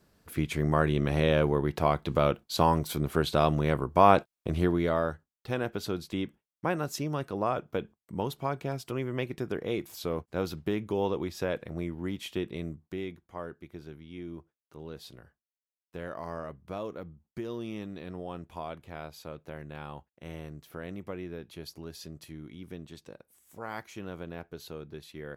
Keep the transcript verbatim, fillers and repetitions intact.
featuring Marty and Mejia, where we talked about songs from the first album we ever bought. And here we are, ten episodes deep. Might not seem like a lot, but most podcasts don't even make it to their eighth. So that was a big goal that we set, and we reached it in big part because of you, the listener. There are about a billion and one podcasts out there now. And for anybody that just listened to even just a fraction of an episode this year,